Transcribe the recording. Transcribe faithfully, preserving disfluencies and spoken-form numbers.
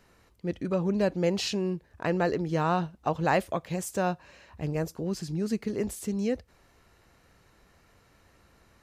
mit über hundert Menschen einmal im Jahr, auch Live-Orchester, ein ganz großes Musical inszeniert.